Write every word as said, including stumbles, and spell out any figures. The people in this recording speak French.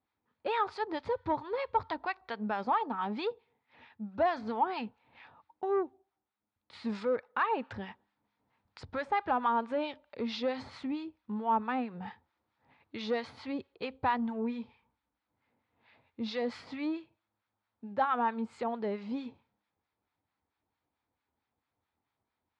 Et ensuite de ça, pour n'importe quoi que tu as besoin dans la vie, besoin, où tu veux être, tu peux simplement dire « Je suis moi-même. Je suis épanouie. Je suis dans ma mission de vie. »